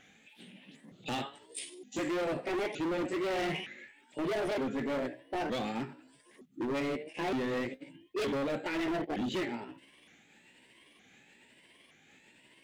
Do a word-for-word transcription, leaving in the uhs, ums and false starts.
好，这个刚才听了这个侯教授的这个报告啊，因为他也阅读了大量的文献啊。